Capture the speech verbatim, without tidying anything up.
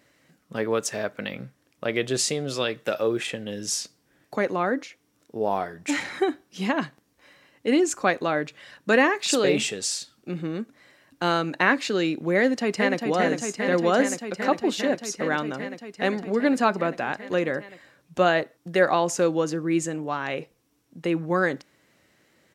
like what's happening. Like it just seems like the ocean is quite large. Large. Yeah, it is quite large, but actually spacious. Mm-hmm. Um, actually, where the Titanic, the Titanic was, Titanic, there was Titanic, a couple Titanic, ships Titanic, around Titanic, them, Titanic, and Titanic, we're going to talk about that Titanic, later. Titanic. But there also was a reason why they weren't